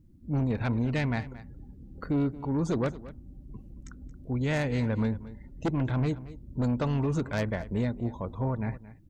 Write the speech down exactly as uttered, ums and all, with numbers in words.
มึงอย่าทำอย่างนี้ได้ไหมคือกูรู้สึกว่ากูแย่เองแหละมึงที่มันทำให้มึงต้องรู้สึกอะไรแบบนี้กูขอโทษนะ